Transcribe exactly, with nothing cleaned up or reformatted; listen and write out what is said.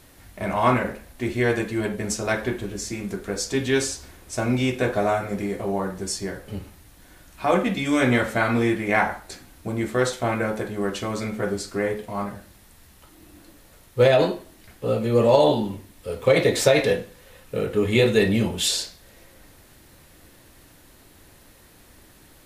and honored to hear that you had been selected to receive the prestigious Sangeeta Kalanidhi Award this year. Mm. How did you and your family react when you first found out that you were chosen for this great honor? Well, uh, we were all uh, quite excited uh, to hear the news.